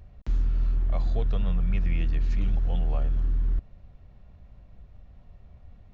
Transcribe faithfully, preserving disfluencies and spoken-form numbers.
охота на медведя фильм онлайн